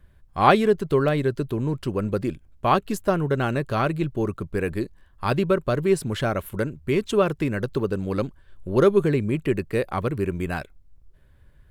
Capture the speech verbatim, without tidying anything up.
ஆயிரத்து தொள்ளாயிரத்து தொண்ணூற்று ஒன்பதில் பாகிஸ்தானுடனான கார்கில் போருக்குப் பிறகு அதிபர் பர்வேஸ் முஷாரஃப்புடன் பேச்சுவார்த்தை நடத்துவதன் மூலம் உறவுகளை மீட்டெடுக்க அவர் விரும்பினார்.